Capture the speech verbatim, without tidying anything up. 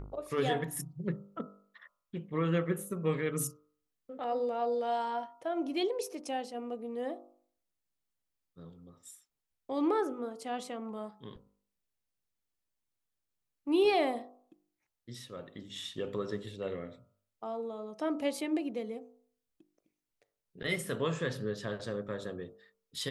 Of Proje ya. bitsin. Proje bitsin bakarız. Allah Allah. Tamam gidelim işte çarşamba günü. Olmaz. Olmaz mı çarşamba? Hı. Niye? İş var, iş. Yapılacak işler var. Allah Allah. Tamam perşembe gidelim. Neyse boş ver şimdi çarşamba, perşembe.